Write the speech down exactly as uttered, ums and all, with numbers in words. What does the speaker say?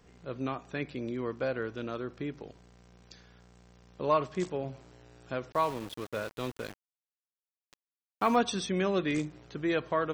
of not thinking you are better than other people. A lot of people have problems with that, don't they? How much is humility to be a part of